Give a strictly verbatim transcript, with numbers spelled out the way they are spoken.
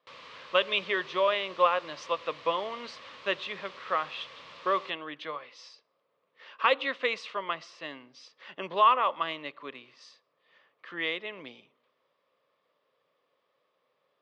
Let me hear joy and gladness. Let the bones that you have crushed, broken, rejoice. Hide your face from my sins and blot out my iniquities. Create in me